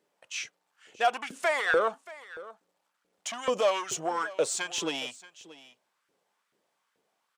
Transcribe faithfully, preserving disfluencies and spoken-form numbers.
Now, to be fair, two of those were essentially